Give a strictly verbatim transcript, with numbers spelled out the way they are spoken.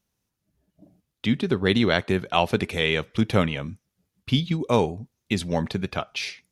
Due to the radioactive alpha decay of plutonium, P U O is warm to the touch.